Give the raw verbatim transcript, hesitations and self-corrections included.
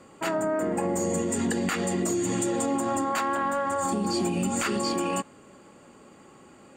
C J, C J.